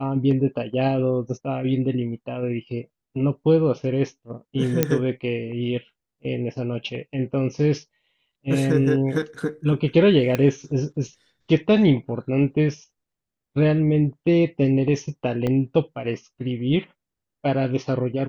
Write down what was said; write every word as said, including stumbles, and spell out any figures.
estaban bien detallados, todo estaba bien delimitado y dije, no puedo hacer esto y me tuve que ir en esa noche. Entonces, em, lo que quiero llegar es, es, es qué tan importante es realmente tener ese talento para escribir, para desarrollar